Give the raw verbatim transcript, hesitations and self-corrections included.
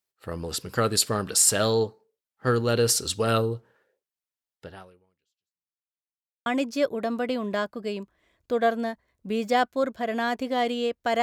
from Melissa McCarthy's farm to sell her lettuce as well. But Hallie won't. വാണിജ്യ ഉടമ്പടി ഉണ്ടാക്കുകയും തുടർന്ന് ബീജാപ്പൂർ ഭരണാധികാരിയെ പരാ